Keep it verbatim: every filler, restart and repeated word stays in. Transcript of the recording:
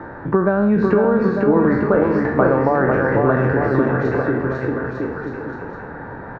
Super value stores were replaced by the larger electric superstores.